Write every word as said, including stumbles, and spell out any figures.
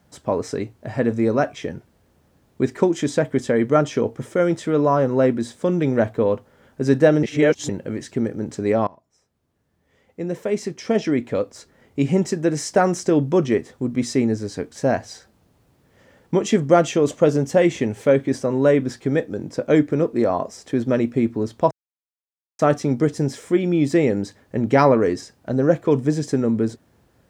policy ahead of the election, with Culture Secretary Bradshaw preferring to rely on Labour's funding record as a demonstration of its commitment to the arts. In the face of Treasury cuts, he hinted that a standstill budget would be seen as a success. Much of Bradshaw's presentation focused on Labour's commitment to open up the arts to as many people as possible, citing Britain's free museums and galleries and the record visitor numbers